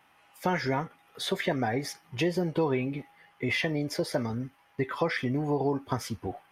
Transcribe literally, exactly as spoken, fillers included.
Fin juin, Sophia Myles, Jason Dohring et Shannyn Sossamon décrochent les nouveaux rôles principaux.